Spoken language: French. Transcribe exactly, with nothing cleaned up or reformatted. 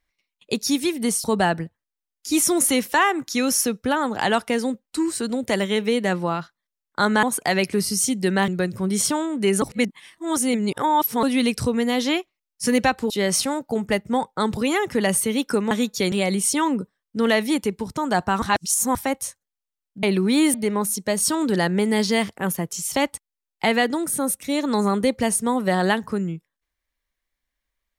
et qui vivent des probables. Qui sont ces femmes qui osent se plaindre alors qu'elles ont tout ce dont elles rêvaient d'avoir? Un mari avec le suicide de Marie, une bonne condition, des enfants, enfants, produits électroménagers. Ce n'est pas pour une situation complètement imbrien que la série commence. Marie qui a une Alice Young, dont la vie était pourtant d'apparence en fait. Et Louise, d'émancipation de la ménagère insatisfaite, elle va donc s'inscrire dans un déplacement vers l'inconnu.